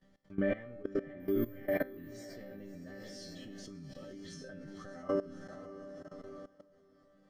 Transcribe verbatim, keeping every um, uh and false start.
A man with a blue hat is standing next to some bikes and a crowd.